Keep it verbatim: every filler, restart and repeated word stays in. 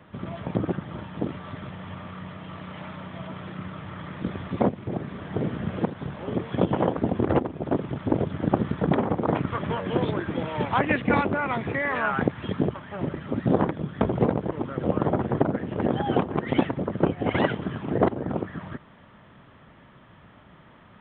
I just got that on camera.